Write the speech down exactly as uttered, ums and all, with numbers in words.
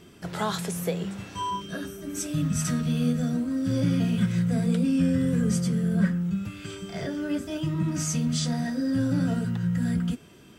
A prophecy. Nothing seems to be the way that it used to. Everything seems shallow. God